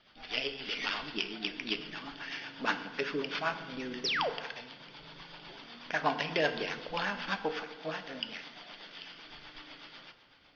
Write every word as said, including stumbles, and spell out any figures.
Vậy để bảo vệ giữ gìn nó bằng một cái phương pháp như lý phải. Các con thấy đơn giản quá, pháp của Phật quá đơn giản.